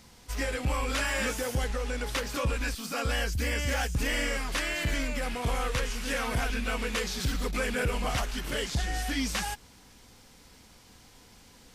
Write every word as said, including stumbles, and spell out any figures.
Yet it won't last. Look that white girl in the face, told her this was our last dance. Goddamn, Speeding got my heart racing. Yeah, I don't have denominations. You can blame that on my occupation. Seasons.